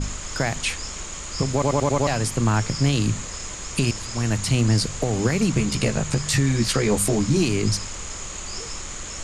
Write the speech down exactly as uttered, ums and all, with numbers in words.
scratch. But what, what, what, what does the market need is when a team has already been together for two, three or four years,